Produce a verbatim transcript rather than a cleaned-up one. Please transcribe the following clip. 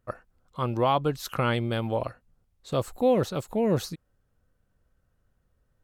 on Robert's crime memoir. So of course, of course,